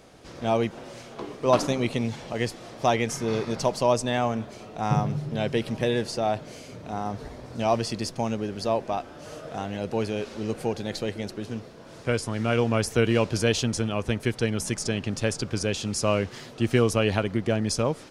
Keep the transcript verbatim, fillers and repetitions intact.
You know, we, we like to think we can, I guess, play against the, the top sides now and um, you know, be competitive. So, um, you know, obviously disappointed with the result, but um, you know, the boys are, we look forward to next week against Brisbane. Personally, made almost thirty odd possessions and I think fifteen or sixteen contested possessions. So, do you feel as though you had a good game yourself?